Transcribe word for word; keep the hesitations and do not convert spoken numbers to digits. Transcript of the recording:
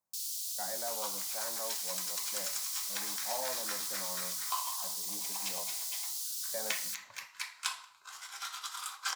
Kayla was a standout volleyball player, earning All-American honors at the University of Tennessee.